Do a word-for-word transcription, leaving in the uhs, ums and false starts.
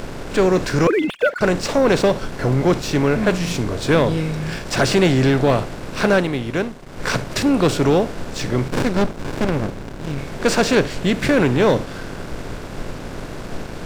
적으로 들어가는 차원에서 병고침을 해주신 거죠. 예. 자신의 일과 하나님의 일은 같은 것으로 지금 태급하는 겁니다. 예. 그러니까 사실 이 표현은요,